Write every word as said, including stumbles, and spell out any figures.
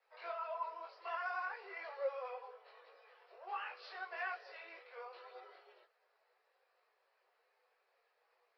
Goes my hero, watch him as he goes.